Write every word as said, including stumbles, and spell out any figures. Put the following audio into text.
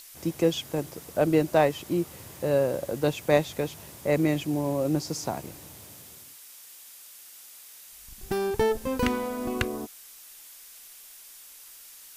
portanto, ambientais e uh, das pescas é mesmo necessária.